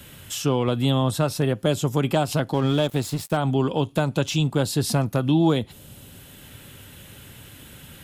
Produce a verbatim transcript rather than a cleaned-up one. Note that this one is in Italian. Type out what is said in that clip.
La Dinamo Sassari ha perso fuori casa con l'Efes Istanbul ottantacinque a sessantadue.